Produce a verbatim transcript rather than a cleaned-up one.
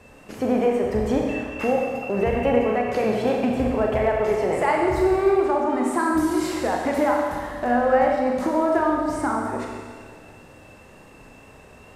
Utilisez cet outil pour vous ajouter des contacts qualifiés utiles pour votre carrière professionnelle. Salut tout le monde, j'entends mes samedis, je suis à P P A. Euh, ouais, j'ai cours au temps du simple.